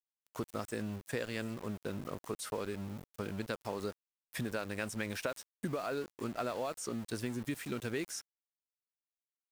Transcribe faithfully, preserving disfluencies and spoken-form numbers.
kurz nach den Ferien und dann kurz vor den, vor den Winterpause findet da eine ganze Menge statt. Überall und allerorts und deswegen sind wir viel unterwegs.